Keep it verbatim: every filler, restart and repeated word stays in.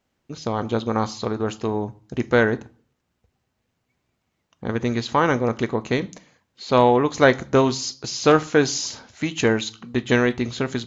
So I'm just gonna ask SolidWorks to repair it. Everything is fine. I'm gonna click OK. So it looks like those surface features, the generating surface